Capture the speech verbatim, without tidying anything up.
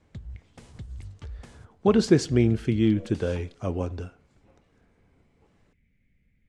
What does this mean for you today, I wonder?